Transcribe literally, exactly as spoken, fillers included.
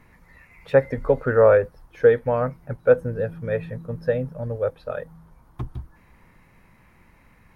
Check the copyright, trademark and patent information contained on the website.